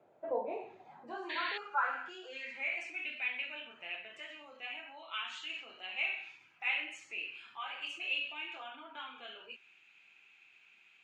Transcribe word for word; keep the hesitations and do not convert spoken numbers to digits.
होगे। जो zero to five की एज है इसमें डिपेंडेबल होता है, बच्चा जो होता है वो आश्रित होता है पेरेंट्स पे। और इसमें एक पॉइंट और नोट डाउन कर लोगे,